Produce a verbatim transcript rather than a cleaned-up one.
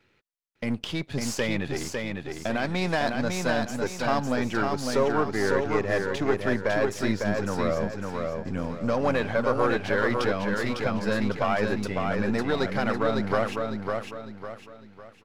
and keep his sanity. sanity. And I mean that and in I mean the sense that, that Tom Langer was so revered. He had had two or three bad seasons in a row. You know, no one had ever heard of Jerry Jones. He comes in to buy the team, and they really kind of run rush.